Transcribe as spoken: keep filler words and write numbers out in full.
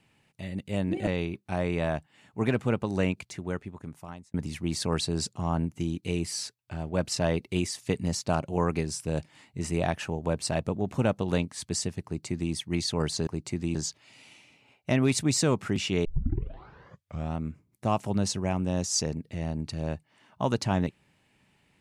And and yeah. a I uh, we're going to put up a link to where people can find some of these resources on the A C E uh, website. ace fitness dot org is the is the actual website, but we'll put up a link specifically to these resources to these, and we we so appreciate um, thoughtfulness around this and and uh, all the time that